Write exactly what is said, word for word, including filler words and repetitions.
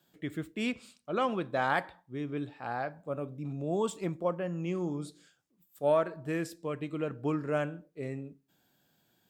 fifty fifty. Along with that, we will have one of the most important news for this particular bull run in